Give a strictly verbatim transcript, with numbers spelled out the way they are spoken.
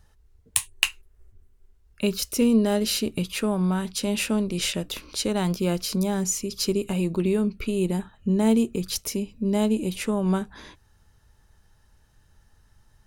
Ekiti narishi ekyoma ky'enshondo ishatu ky'erangi ya kinyaatsi kiri ahaiguru y'omupiira nari ekiti nari ekyoma